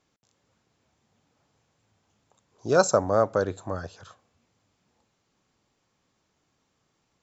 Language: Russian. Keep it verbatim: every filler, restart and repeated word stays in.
я сама парикмахер